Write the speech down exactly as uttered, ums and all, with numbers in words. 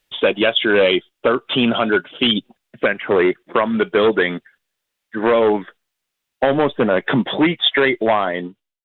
said yesterday, thirteen hundred feet essentially from the building, drove almost in a complete straight line